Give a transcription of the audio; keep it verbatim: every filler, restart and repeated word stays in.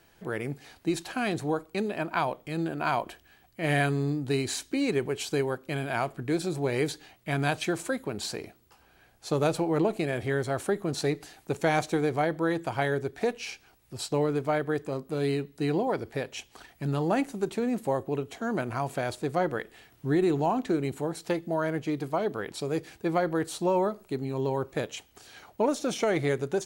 These tines work in and out, in and out. And the speed at which they work in and out produces waves, and that's your frequency. So that's what we're looking at here is our frequency. The faster they vibrate, the higher the pitch. The slower they vibrate, the, the, the lower the pitch. And the length of the tuning fork will determine how fast they vibrate. Really long tuning forks take more energy to vibrate, so they, they vibrate slower, giving you a lower pitch. Well, let's just show you here that this